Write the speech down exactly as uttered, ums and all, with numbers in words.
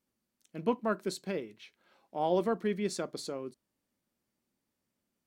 and bookmark this page. All of our previous episodes